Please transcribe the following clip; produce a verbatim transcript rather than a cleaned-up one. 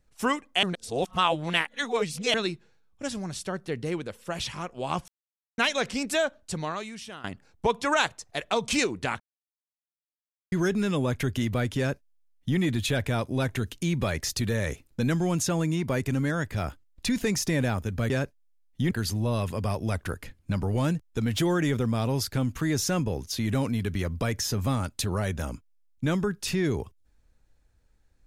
Fruit and it was nearly. Who doesn't want to start their day with a fresh hot waffle? Night La Quinta, tomorrow you shine. Book direct at L Q dot com. You ridden an electric e-bike yet? You need to check out Lectric E-Bikes today, the number one selling e-bike in America. Two things stand out that bike yet users love about Lectric. Number one, the majority of their models come pre-assembled, so you don't need to be a bike savant to ride them. Number two,